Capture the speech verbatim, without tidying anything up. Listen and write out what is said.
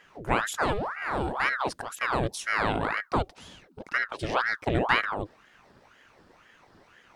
Гречка. Тут на протяжении календаря